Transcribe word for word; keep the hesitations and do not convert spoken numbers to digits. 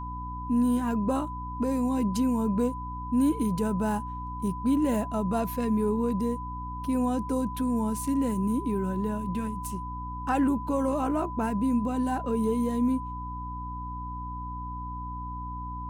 ni a gbọ́ pé wọ́n jí wọn gbé ní ìjọba ìpínlẹ̀ Ọbáfẹ́mi Owódé kí wọ́n tó tú wọn sílẹ̀ ní ìrọ̀lẹ́ ọjọ́ Ẹtì. Alukoro ọlọ́pàá Bímbọ́lá Oyèyẹmí